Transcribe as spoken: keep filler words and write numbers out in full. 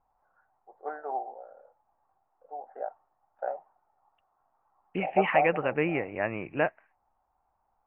وتقول له روح يعني، فاهم؟ في في فغصب حاجات عننا غبية يعني، لا.